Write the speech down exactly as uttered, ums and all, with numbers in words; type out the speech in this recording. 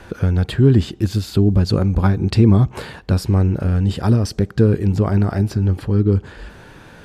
Äh, natürlich ist es so bei so einem breiten Thema, dass man äh, nicht alle Aspekte in so einer einzelnen Folge